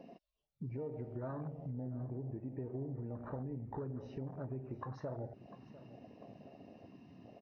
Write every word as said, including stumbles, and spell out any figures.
George Brown mène un groupe de libéraux voulant former une coalition avec les conservateurs.